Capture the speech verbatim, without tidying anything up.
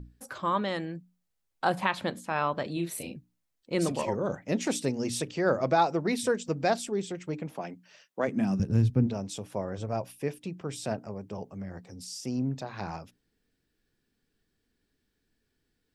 common attachment style that you've seen in the secure. world? Interestingly secure. About the research, the best research we can find right now that has been done so far is about fifty percent of adult Americans seem to have